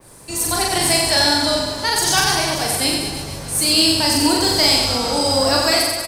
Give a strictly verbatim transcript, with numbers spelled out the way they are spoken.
representando. Cara, você joga Halo faz tempo? Sim, faz muito tempo. O, eu conheço